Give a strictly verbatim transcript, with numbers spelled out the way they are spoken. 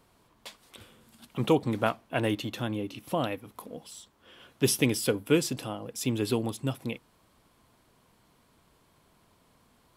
I'm talking about an A T Tiny eighty-five, of course. This thing is so versatile, it seems there's almost nothing it